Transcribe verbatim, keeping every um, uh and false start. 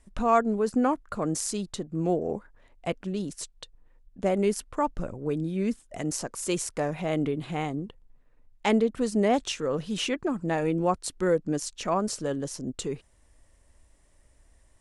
Pardon was not conceded more, at least, than is proper when youth and success go hand in hand, and it was natural he should not know in what spirit Miss Chancellor listened to